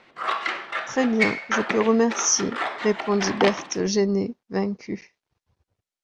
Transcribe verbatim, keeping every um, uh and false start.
Très bien, je te remercie, répondit Berthe gênée, vaincue.